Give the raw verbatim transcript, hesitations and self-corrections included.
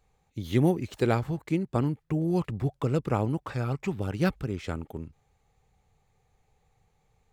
یمو اختلافو كِنۍ پنُن ٹوٹھ بُک کلب راونُک خیال چُھ واریاہ پریشان کُن ۔